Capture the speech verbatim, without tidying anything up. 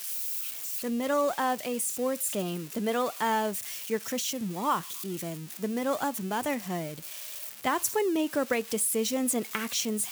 the middle of a sports game, the middle of your Christian walk even, the middle of motherhood. That's when make or break decisions and actions